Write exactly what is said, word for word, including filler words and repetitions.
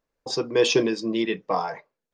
submission is needed by.